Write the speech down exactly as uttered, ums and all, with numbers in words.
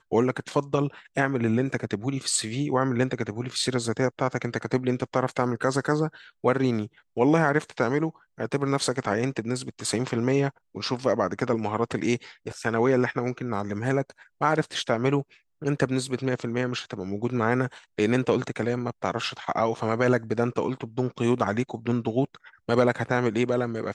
واقول لك اتفضل اعمل اللي انت كاتبه لي في السي في، واعمل اللي انت كاتبه لي في السيره الذاتيه بتاعتك، انت كاتب لي انت بتعرف تعمل كذا كذا، وريني. والله عرفت تعمله، اعتبر نفسك اتعينت بنسبه تسعين في المية، ونشوف بقى بعد كده المهارات الايه الثانويه اللي احنا ممكن نعلمها لك. ما عرفتش تعمله، انت بنسبه مية في المية مش هتبقى موجود معانا، لان انت قلت كلام ما بتعرفش تحققه. فما بالك بده انت قلته بدون قيود عليك وبدون ضغوط، ما بالك هتعمل ايه بقى لما يبقى